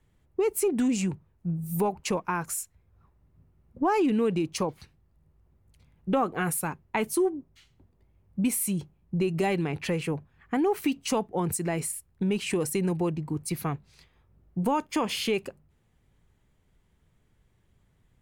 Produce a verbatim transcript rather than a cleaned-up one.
Wetin do you? Vulture ask. Why you no dey chop? Dog answer, I too busy dey guide my treasure. I no fit chop until I make sure say nobody go thief am. Vulture shake